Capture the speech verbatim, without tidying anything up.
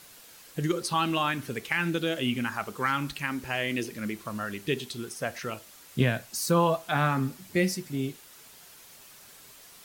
Have you got a timeline for the candidate? Are you going to have a ground campaign? Is it going to be primarily digital, et cetera? Yeah. So um, basically,